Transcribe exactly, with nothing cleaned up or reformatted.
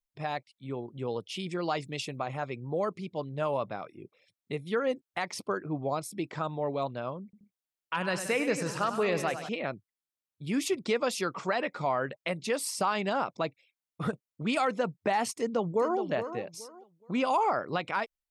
impact. You'll, you'll achieve your life mission by having more people know about you. If you're an expert who wants to become more well-known, and I say this as humbly as I can, you should give us your credit card and just sign up. Like, we are the best in the world at this. We are. Like, I,